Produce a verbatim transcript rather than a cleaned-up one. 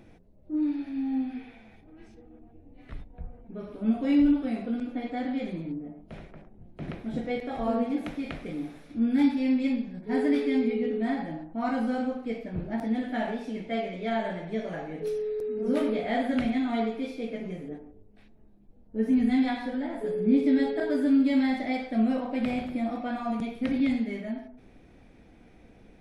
Bak onu koyun bunu koyun. Bunu kaytar verin şimdi. Şu peytte ağlayınca sikettim. Ondan keyin ben hazır ekem yürümedim. Hara zor bulup gittim. Hatta ne kadar işe gittiğinde yağlanıp yığılar yürü. Zor ki her zaman ailede işe girgizdi. Özünüzden yaşırlarsınız. Neçe mette kızımga men aytdim, "Voy opa gitken, opani oldiga kirgin" dedim.